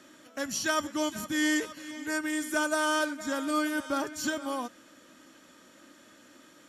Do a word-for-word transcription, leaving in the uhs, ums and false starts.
امشب گفتی نمیزنن جلوی بچه ما.